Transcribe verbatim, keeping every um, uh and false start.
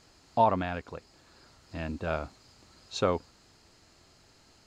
automatically. And uh, so